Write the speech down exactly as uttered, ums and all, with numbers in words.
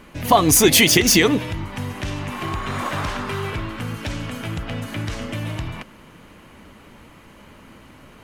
放肆去前行。